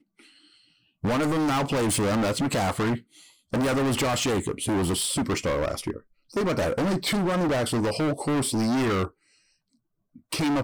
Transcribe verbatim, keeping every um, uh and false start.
One of them now plays for them. That's McCaffrey. And the other was Josh Jacobs, who was a superstar last year. Think about that. Only two running backs over the whole course of the year came up